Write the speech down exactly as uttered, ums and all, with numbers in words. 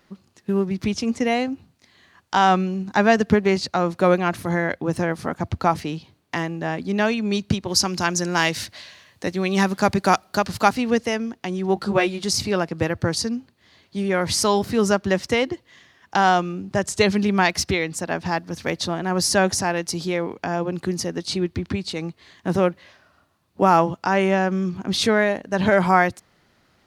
who will be preaching today. Um, I've had the privilege of going out for her with her for a cup of coffee. And uh, you know, you meet people sometimes in life that when you have a cup of, co- cup of coffee with them and you walk away, you just feel like a better person. You, your soul feels uplifted. Um, that's definitely my experience that I've had with Rachel. And I was so excited to hear uh, when Koen said that she would be preaching. I thought, wow, I, um, I'm sure that her heart